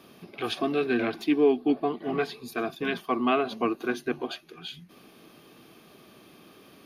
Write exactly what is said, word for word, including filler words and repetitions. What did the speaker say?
Los fondos del archivo ocupan unas instalaciones formadas por tres depósitos.